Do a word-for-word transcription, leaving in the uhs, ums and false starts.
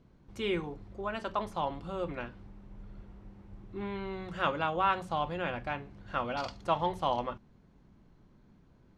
จิวกูว่าน่าจะต้องซ้อมเพิ่มนะอืมหาเวลาว่างซ้อมให้หน่อยละกันหาเวลาจองห้องซ้อมอะ